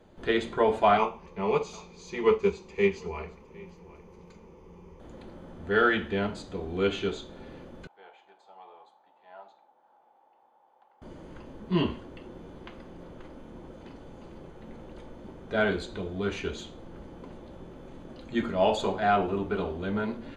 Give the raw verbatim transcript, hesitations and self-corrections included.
taste profile. Now let's see what this tastes like. Very dense, delicious fish. Get some of those pecans. Mmm. That is delicious. You could also add a little bit of lemon